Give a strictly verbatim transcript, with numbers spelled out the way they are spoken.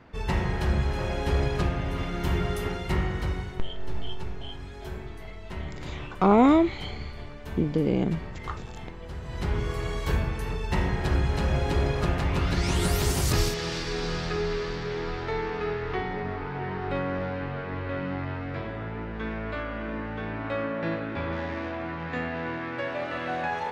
А, Д.